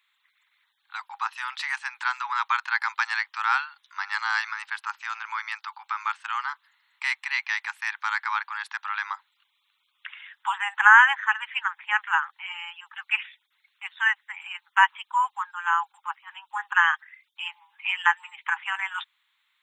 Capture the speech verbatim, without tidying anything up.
La ocupación sigue centrando buena parte de la campaña electoral. Mañana hay manifestación del movimiento Ocupa en Barcelona. ¿Qué cree que hay que hacer para acabar con este problema? Pues de entrada dejar de financiarla. Eh, yo creo que eso es, es básico cuando la ocupación encuentra en, en la administración, en los